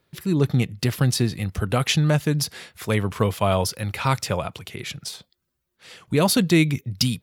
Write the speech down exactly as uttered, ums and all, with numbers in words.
specifically looking at differences in production methods, flavor profiles, and cocktail applications. We also dig deep